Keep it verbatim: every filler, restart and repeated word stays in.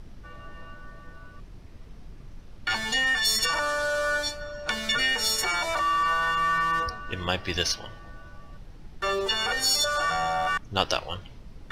It might be this one. Not that one.